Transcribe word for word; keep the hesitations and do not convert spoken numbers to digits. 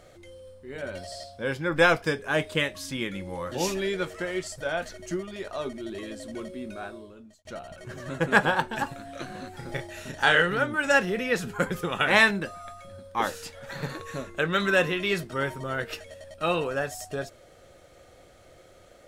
Yes. There's no doubt that I can't see anymore. Only the face that truly ugly is would be Madeline's child. I remember that hideous birthmark. And art. I remember that hideous birthmark. Oh, that's that's.